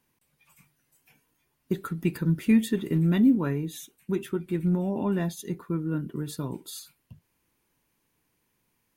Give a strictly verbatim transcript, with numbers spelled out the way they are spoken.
It could be computed in many ways which would give more or less equivalent results.